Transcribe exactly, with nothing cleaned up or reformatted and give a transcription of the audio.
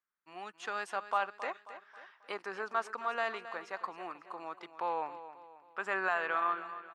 mucho esa parte. Entonces es más como la delincuencia común, como tipo, pues el ladrón